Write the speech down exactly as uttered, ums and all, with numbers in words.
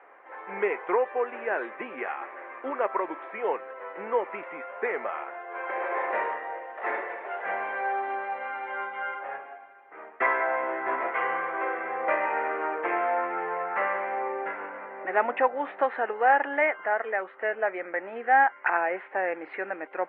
Metrópoli al Día, una producción Notisistema. Me da mucho gusto saludarle, darle a usted la bienvenida a esta emisión de Metrópoli